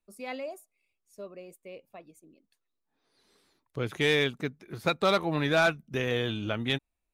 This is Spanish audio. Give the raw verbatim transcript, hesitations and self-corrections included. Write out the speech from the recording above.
sociales sobre este fallecimiento. Pues que, que o sea, toda la comunidad del ambiente